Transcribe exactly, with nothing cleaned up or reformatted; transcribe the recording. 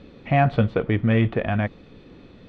enhancements that we've made to N X